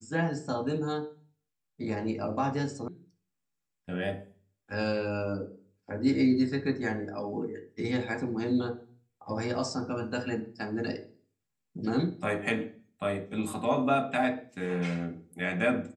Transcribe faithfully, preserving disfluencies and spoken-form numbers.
ازاي هنستخدمها، يعني اربعه دي هنستخدمها. تمام. آه فدي ايه دي فكره يعني، او ايه هي الحاجات المهمه، او هي اصلا قائمه الدخل بتعمل لنا ايه. تمام. طيب حلو. طيب الخطوات بقى بتاعت آه، إعداد